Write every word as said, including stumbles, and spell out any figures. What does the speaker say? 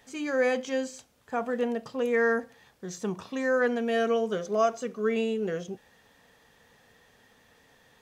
See your edges covered in the clear. There's some clear in the middle. There's lots of green. There's